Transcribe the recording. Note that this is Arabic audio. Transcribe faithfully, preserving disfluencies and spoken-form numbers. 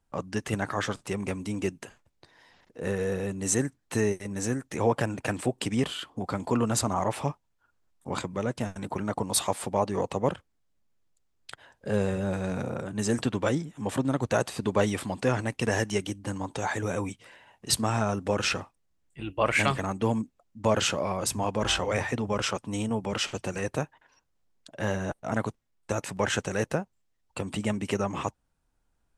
قضيت هناك عشر ايام جامدين جدا. آه نزلت نزلت هو كان كان فوق كبير، وكان كله ناس انا اعرفها، واخد بالك، يعني كلنا كنا اصحاب في بعض يعتبر. آه نزلت دبي. المفروض ان انا كنت قاعد في دبي في منطقه هناك كده هاديه جدا، منطقه حلوه قوي، اسمها البرشا. يعني البرشا. كان عندهم برشا، اه اسمها برشا اه. واحد وبرشا اتنين وبرشا تلاتة. آه انا كنت قاعد في برشا تلاتة. كان في جنبي كده محطة